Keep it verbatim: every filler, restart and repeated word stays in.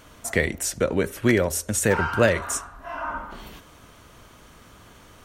Skates but with wheels instead of blades.